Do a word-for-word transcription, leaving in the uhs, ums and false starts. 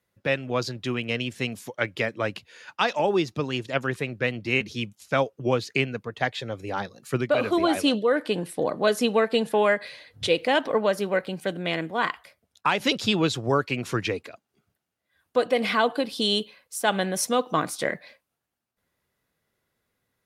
Ben wasn't doing anything for again. Like, I always believed everything Ben did, he felt was in the protection of the island for the but good of the island. But who was he working for? Was he working for Jacob or was he working for the Man in Black? I think he was working for Jacob. But then how could he summon the smoke monster?